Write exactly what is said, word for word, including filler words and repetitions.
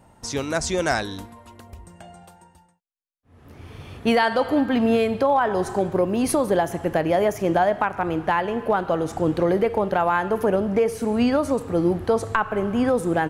nacional. Y dando cumplimiento a los compromisos de la Secretaría de Hacienda Departamental en cuanto a los controles de contrabando, fueron destruidos los productos aprehendidos durante